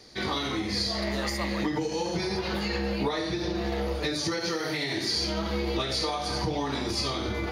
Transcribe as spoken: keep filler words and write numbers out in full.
economies. We will open, ripen, and stretch our hands like stalks of corn in the sun.